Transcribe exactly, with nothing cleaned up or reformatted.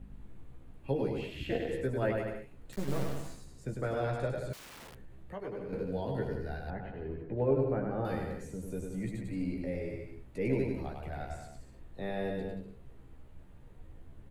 Holy shit, it's been like two months since my last episode. Probably a little bit longer than that, actually, which blows my mind since this used to be a daily podcast. And